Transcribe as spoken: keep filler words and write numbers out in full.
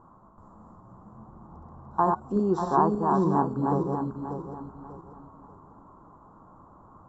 Афиша, Афина, блядь.